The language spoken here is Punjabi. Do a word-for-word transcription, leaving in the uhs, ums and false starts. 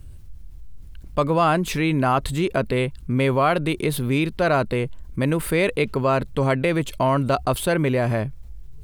ਭਗਵਾਨ ਸ਼੍ਰੀ ਨਾਥਜੀ ਅਤੇ ਮੇਵਾੜ ਦੀ ਇਸ ਵੀਰ ਧਰਾ ਤੇ ਮੈਨੂੰ ਫਿਰ ਇੱਕ ਵਾਰ ਤੁਹਾਡੇ ਵਿੱਚ ਆਉਣ ਦਾ ਅਵਸਰ ਮਿਲਿਆ ਹੈ।